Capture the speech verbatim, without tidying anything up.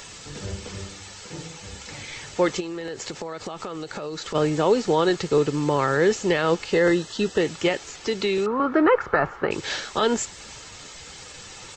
fourteen minutes to four o'clock on the coast. Well, he's always wanted to go to Mars. Now Carrie Cupid gets to do the next best thing. On